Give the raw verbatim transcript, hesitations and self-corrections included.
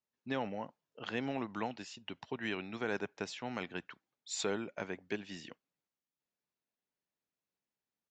Néanmoins, Raymond Leblanc décide de produire une nouvelle adaptation malgré tout, seul avec Belvision.